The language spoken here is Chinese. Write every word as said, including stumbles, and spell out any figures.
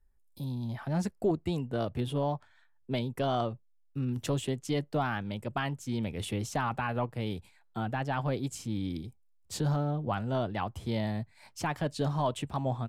嗯，好像是固定的，比如说每一个嗯求学阶段，每个班级每个学校大家都可以呃大家会一起吃喝玩乐聊天，下课之后去泡沫红